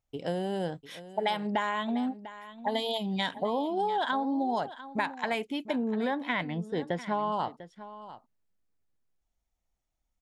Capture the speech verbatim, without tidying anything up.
เออสแลมดังอะไรอย่างเงี้ยโอ้เอาหมดแบบอะไรที่เป็นเรื่องอ่านหนังสือจะชอบ